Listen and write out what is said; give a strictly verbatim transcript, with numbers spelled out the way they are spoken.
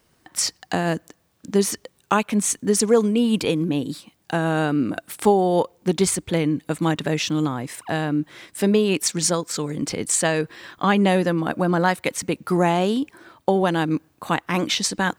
uh, there's I can there's a real need in me um, for the discipline of my devotional life. Um, for me, it's results oriented. So I know that my, when my life gets a bit grey, or when I'm quite anxious about